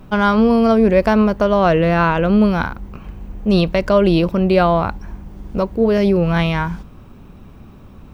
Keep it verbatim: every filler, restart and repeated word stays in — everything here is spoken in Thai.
ตอนนั้นมึงเราอยู่ด้วยกันมาตลอดเลยอะแล้วมึงอะหนีไปเกาหลีคนเดียวอะแล้วกูจะอยู่ไงอะ